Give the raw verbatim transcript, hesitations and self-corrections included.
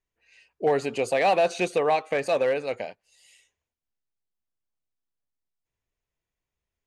Or is it just like, oh, that's just a rock face? Oh, there is? Okay.